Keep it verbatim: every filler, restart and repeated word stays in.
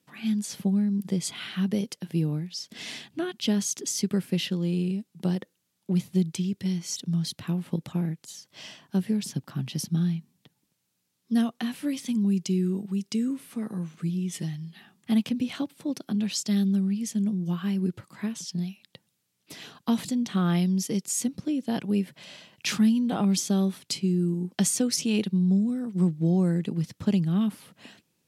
transform this habit of yours, not just superficially, but with the deepest, most powerful parts of your subconscious mind. Now, everything we do, we do for a reason, and it can be helpful to understand the reason why we procrastinate. Oftentimes, it's simply that we've trained ourselves to associate more reward with putting off